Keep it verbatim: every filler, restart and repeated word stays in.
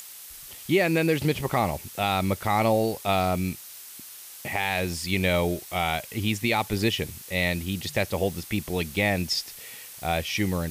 Yeah, and then there's Mitch McConnell. Uh, McConnell um, has, you know, uh, he's the opposition, and he just has to hold his people against uh, Schumer and